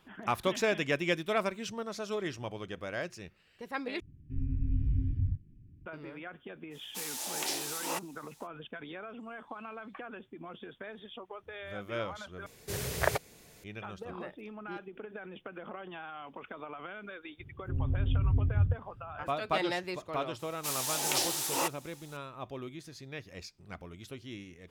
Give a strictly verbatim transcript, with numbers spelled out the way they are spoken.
Αυτό ξέρετε γιατί, γιατί τώρα θα αρχίσουμε να σας ζορίζουμε από εδώ και πέρα, έτσι. Και θα μιλήσουμε. Κατά τη διάρκεια της ζωής μου, τέλος πάντων, της καριέρας μου, έχω αναλάβει και άλλες δημόσιες θέσεις, οπότε... Βεβαίως, βεβαίως. Είναι γνωστό. Αντέχω, ήμουν αντιπρίτανης πέντε χρόνια, όπως καταλαβαίνετε, διοικητικών υποθέσεων, οπότε αντέχω τα... Αυτό πάντως, και είναι δύσκολο. Πάντως τώρα αναλαμβάνετε ένα πόστο στο οποίο θα πρέπει να απολογίσετε συνέχεια. Ε, να απολογίσετε όχι